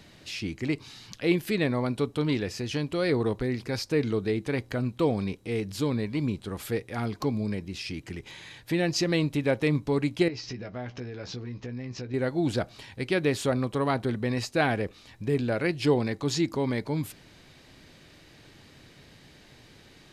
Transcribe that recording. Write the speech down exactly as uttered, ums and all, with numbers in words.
cicli, e infine novantottomilaseicento euro per il castello dei tre cantoni e zone limitrofe al comune di Scicli. Finanziamenti da tempo richiesti da parte della sovrintendenza di Ragusa e che adesso hanno trovato il benestare della regione, così come confermato